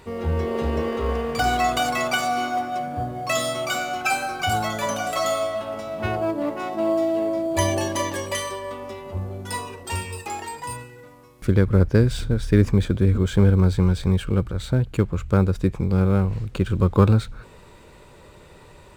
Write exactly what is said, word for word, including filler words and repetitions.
Φίλοι ακροατές, στη ρύθμιση του ήχου σήμερα μαζί μας είναι η Σούλα Πρασά και όπως πάντα αυτή την ώρα ο κύριος Μπακόλας.